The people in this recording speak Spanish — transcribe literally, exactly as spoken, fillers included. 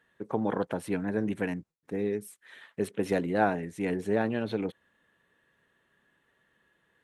como rotaciones en diferentes especialidades y ese año no se los